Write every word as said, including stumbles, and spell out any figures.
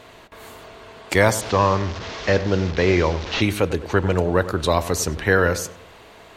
Gaston Edmond Bayle, chief of the Criminal Records Office in Paris,